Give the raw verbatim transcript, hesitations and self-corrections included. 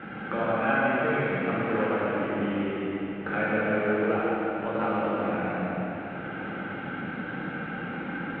ก่อนหน้านี้ไม่เห็นทำตัวทำทีดีใครจะไปรู้ล่ะว่าเขาหลงทาง